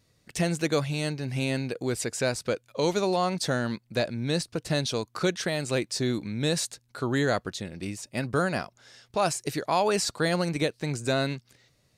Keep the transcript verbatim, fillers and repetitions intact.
tends to go hand in hand with success, but over the long term, that missed potential could translate to missed career opportunities and burnout. Plus, if you're always scrambling to get things done,